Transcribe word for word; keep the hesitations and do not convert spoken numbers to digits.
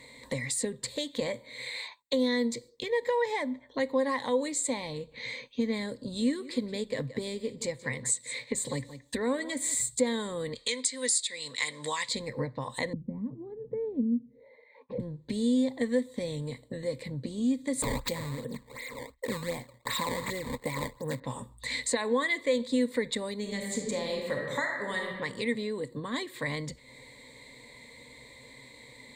there. So take it and, you know, go ahead. Like what I always say, you know, you can make a big difference. It's like, like throwing a stone into a stream and watching it ripple. And that one thing can be the thing that can be the stone that causes that ripple. So I want to thank you for joining us today for part one of my interview with my friend,